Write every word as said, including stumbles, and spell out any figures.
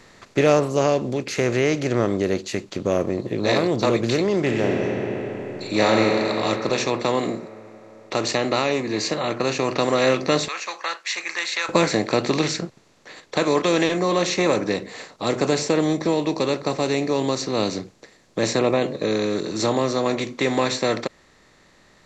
Biraz daha bu çevreye girmem gerekecek gibi abi. Var Evet, mı? tabii Bulabilir ki. miyim birilerini? Yani arkadaş ortamın, tabii sen daha iyi bilirsin. Arkadaş ortamını ayarladıktan sonra çok rahat bir şekilde şey yaparsın, katılırsın. Tabii orada önemli olan şey var bir de. Arkadaşların mümkün olduğu kadar kafa dengi olması lazım. Mesela ben e, zaman zaman gittiğim maçlarda